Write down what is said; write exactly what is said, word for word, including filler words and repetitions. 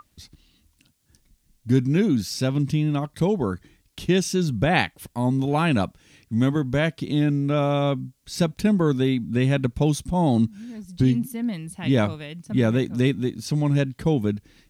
Good news, seventeen in October, Kiss is back on the lineup. Remember back in uh, September, they, they had to postpone. Gene Simmons had yeah, COVID. Someone yeah, they, had COVID. They, they someone had COVID,